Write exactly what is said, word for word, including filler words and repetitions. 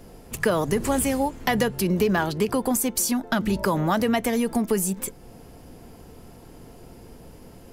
Core deux point zéro adopte une démarche d'éco-conception impliquant moins de matériaux composites